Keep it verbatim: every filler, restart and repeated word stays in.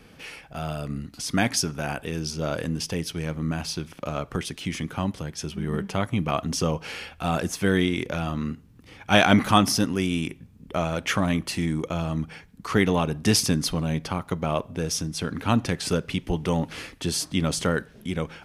um, smacks of that is uh, in the States we have a massive uh, persecution complex, as we were talking about. And so uh, it's very, um, I, I'm constantly uh, trying to um, create a lot of distance when I talk about this in certain contexts so that people don't just, you know, start, you know,